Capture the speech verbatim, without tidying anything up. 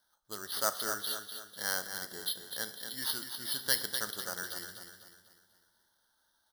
the receptors and mitigation. And you should, you should think in terms of energy.